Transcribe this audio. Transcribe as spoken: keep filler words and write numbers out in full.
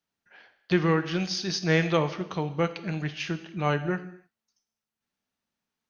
Divergence is named after Kullback and Richard Leibler.